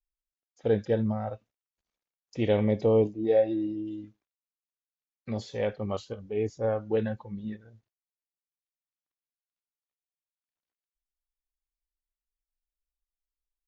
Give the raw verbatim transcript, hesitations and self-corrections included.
frente al mar, tirarme todo el día y, no sé, a tomar cerveza, buena comida.